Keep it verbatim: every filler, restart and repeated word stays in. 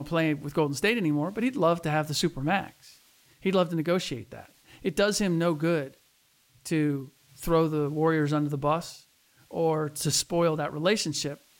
play with Golden State anymore, but he'd love to have the Supermax. He'd love to negotiate that. It does him no good to throw the Warriors under the bus or to spoil that relationship